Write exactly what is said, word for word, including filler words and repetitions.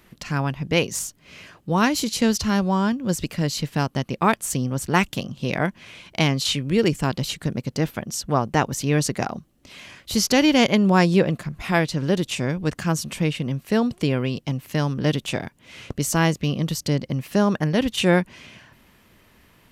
Taiwan her base. Why she chose Taiwan was because she felt that the art scene was lacking here, and she really thought that she could make a difference. Well, that was years ago. She studied at N Y U in comparative literature with concentration in film theory and film literature. Besides being interested in film and literature,